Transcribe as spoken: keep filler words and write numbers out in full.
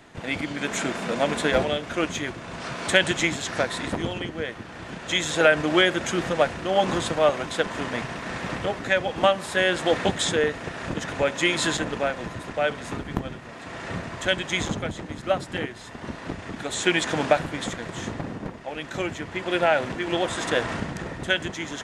and he gave me the truth. And I'm going to tell you, I want to encourage you, turn to Jesus Christ. He's the only way. Jesus said, I am the way, the truth and life. No one goes to the Father except through me. Don't care what man says, what books say, just go by Jesus in the Bible, because the Bible is the living word of God. Turn to Jesus Christ in these last days, because soon he's coming back for his church. I want to encourage you, people in Ireland, people who watch this tape, turn to Jesus